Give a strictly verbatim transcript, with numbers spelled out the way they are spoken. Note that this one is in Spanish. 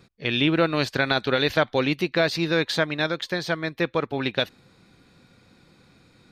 El libro Nuestra naturaleza política ha sido examinado extensamente por publicaciones.